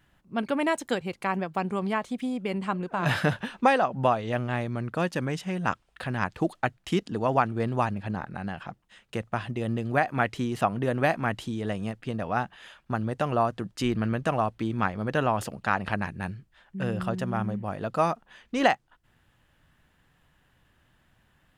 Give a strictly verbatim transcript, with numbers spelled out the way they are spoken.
มันก็ไม่น่าจะเกิดเหตุการณ์แบบวันรวมญาติที่พี่เบนทำหรือเปล่า ไม่หรอกบ่อยยังไงมันก็จะไม่ใช่หลักขนาดทุกอาทิตย์หรือว่าวันเว้นวันขนาดนั้นนะครับเก็ตปะเดือนนึงแวะมาทีสองเดือนแวะมาทีอะไรเงี้ยเพียงแต่ว่ามันไม่ต้องรอตรุษจีนมันไม่ต้องรอปีใหม่มันไม่ต้องรอสงกรานต์ขนาดนั้นเออเขาจะมาบ่อยๆแล้วก็นี่แหละ